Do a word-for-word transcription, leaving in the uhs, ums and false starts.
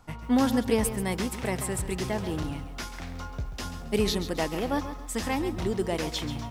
Можно приостановить процесс приготовления. Режим подогрева сохранит блюдо горячими.